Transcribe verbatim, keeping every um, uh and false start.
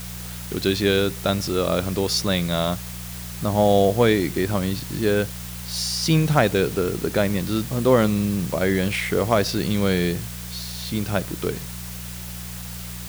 有这些单词啊，很多 slang 啊，然后会给他们一些心态的的的概念，就是很多人把语言学坏是因为心态不对。